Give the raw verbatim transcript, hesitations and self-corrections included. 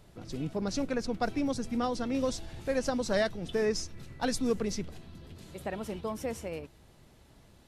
Información que les compartimos, estimados amigos. Regresamos allá con ustedes al estudio principal. Estaremos entonces... Eh...